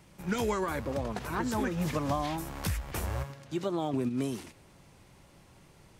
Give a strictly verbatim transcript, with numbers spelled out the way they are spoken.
Know where I belong. I know where you belong. You belong with me.